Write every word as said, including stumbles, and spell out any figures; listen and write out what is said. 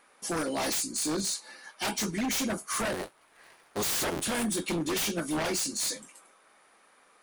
for licenses, attribution of credit is sometimes a condition of licensing.